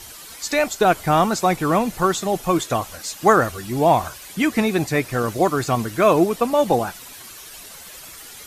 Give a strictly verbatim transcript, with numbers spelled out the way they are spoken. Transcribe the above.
Stamps dot com is like your own personal post office, wherever you are. You can even take care of orders on the go with the mobile app.